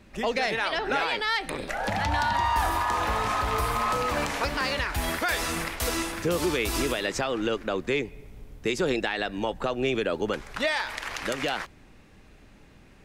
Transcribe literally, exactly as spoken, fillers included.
Ok. Anh ơi. Anh ơi. Bắt tay cái nào. Thưa quý vị, như vậy là sau lượt đầu tiên, tỷ số hiện tại là một không nghiêng về đội của mình. Yeah. Đúng chưa?